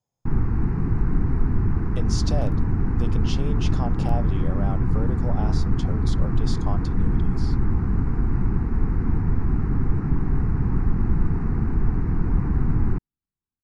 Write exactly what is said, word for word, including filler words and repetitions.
Instead, they can change concavity around vertical asymptotes or discontinuities.